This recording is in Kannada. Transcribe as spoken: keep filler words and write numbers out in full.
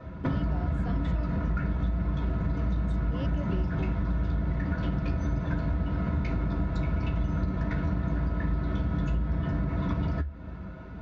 ಈಗ ಸಂಶೋಧನೆ ಹೇಗೆ ಬೇಕು?